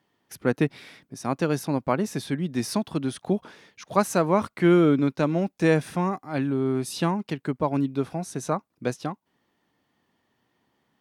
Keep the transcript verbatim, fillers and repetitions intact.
exploité. Mais c'est intéressant d'en parler, c'est celui des centres de secours. Je crois savoir que, notamment, T F un a le sien quelque part en Île-de-France, c'est ça, Bastien?